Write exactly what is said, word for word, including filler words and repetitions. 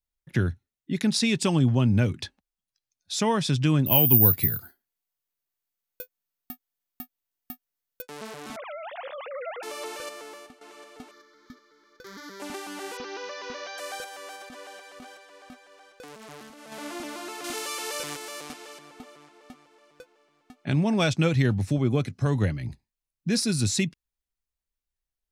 you can see it's only one note. Saurus is doing all the work here. And one last note here before we look at programming. This is a C P U